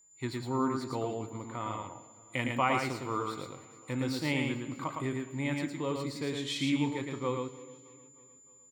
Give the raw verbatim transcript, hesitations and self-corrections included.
his word is gold with McConnell, and vice versa. And the same, if, if Nancy Pelosi says she will get the vote,